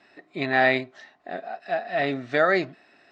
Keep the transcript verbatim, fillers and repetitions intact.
in a, a, a very